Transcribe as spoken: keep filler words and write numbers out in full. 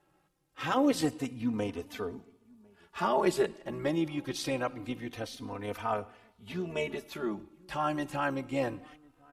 How is it that you made it through? How is it, and many of you could stand up and give your testimony of how you made it through time and time again.